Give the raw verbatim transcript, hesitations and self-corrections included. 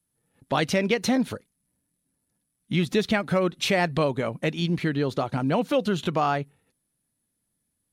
Buy ten, get ten free. Use discount code CHADBOGO at Eden Pure Deals dot com. No filters to buy.